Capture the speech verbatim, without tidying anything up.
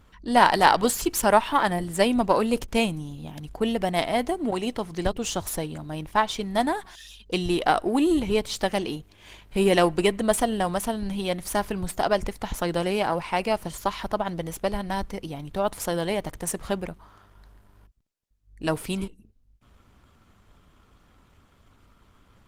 لا لا، بصي بصراحة أنا زي ما بقولك تاني، يعني كل بني آدم وليه تفضيلاته الشخصية، ما ينفعش إن أنا اللي أقول هي تشتغل إيه. هي لو بجد مثلا، لو مثلا هي نفسها في المستقبل تفتح صيدلية أو حاجة، فالصح طبعا بالنسبة لها إنها ت... يعني تقعد في صيدلية تكتسب خبرة. لو في